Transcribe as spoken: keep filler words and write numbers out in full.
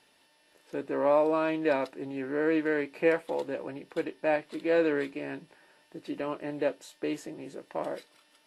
so that they're all lined up, and you're very, very careful that when you put it back together again, that you don't end up spacing these apart.